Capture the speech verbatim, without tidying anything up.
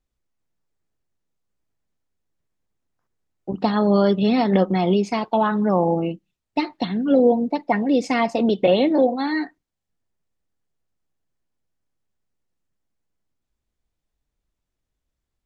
Ôi chao ơi, thế là đợt này Lisa toang rồi. Chắc chắn luôn, chắc chắn Lisa sẽ bị té luôn á.